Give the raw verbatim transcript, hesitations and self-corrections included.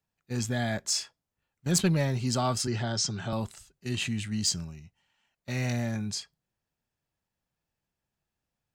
is that Vince McMahon, he's obviously had some health issues recently. And